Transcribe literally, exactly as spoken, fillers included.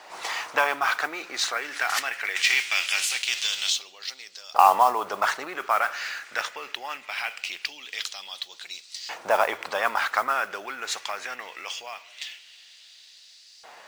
د محکمې اسرائیل ته امر کړی چې په غزه کې د نسل وژنې د اعمالو د مخنیوي لپاره د خپل توان په حد کې ټول اقدامات وکړي. دغه ابتدایه محکمه د ولسو قاضیانو لخوا